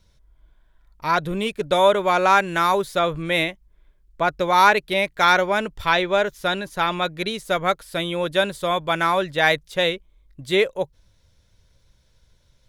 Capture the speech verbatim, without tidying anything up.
आधुनिक दौड़वला नाओसभमे, पतवारकेँ carbon fibre सन सामग्रीसभक संयोजनसँ बनाओल जायत छै जे ओकरा